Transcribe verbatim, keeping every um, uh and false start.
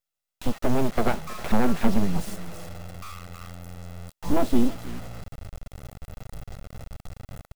ちょっと何かが変わり始めます。もし